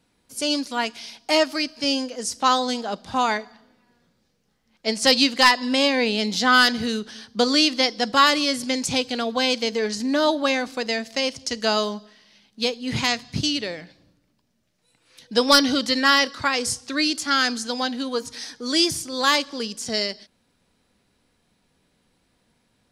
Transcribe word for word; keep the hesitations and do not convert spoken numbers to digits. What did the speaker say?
It seems like everything is falling apart. And so you've got Mary and John who believe that the body has been taken away, that there's nowhere for their faith to go. Yet you have Peter, the one who denied Christ three times, the one who was least likely to